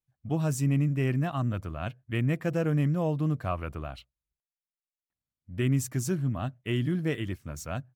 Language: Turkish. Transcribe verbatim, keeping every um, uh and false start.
Bu hazinenin değerini anladılar ve ne kadar önemli olduğunu kavradılar. Deniz kızı Hüma, Eylül ve Elif Naz'a,